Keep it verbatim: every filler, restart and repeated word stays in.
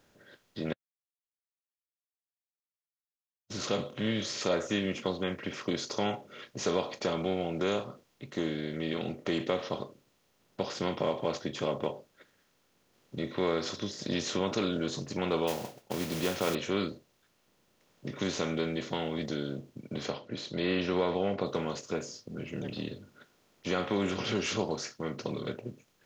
Ce sera plus, ce sera assez, je pense même plus frustrant de savoir que tu es un bon vendeur et que, mais on te paye pas for- forcément par rapport à ce que tu rapportes. Du coup, euh, surtout, j'ai souvent le sentiment d'avoir envie de bien faire les choses. Du coup, ça me donne des fois envie de, de faire plus. Mais je vois vraiment pas comme un stress. Je me dis, je vis un peu au jour le jour aussi en même temps dans ma tête.